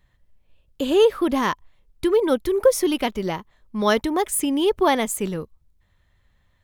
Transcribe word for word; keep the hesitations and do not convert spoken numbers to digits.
হেই সুধা, তুমি নতুনকৈ চুলি কাটিলা! মই তোমাক চিনিয়েই পোৱা নাছিলোঁ!